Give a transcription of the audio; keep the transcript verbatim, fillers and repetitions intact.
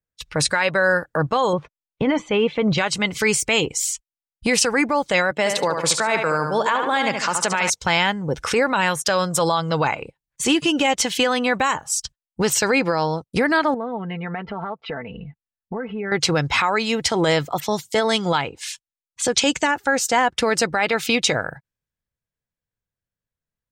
prescriber, or both in a safe and judgment-free space. Your Cerebral therapist or prescriber will outline a customized plan with clear milestones along the way, so you can get to feeling your best. With Cerebral, you're not alone in your mental health journey. We're here to empower you to live a fulfilling life. So take that first step towards a brighter future.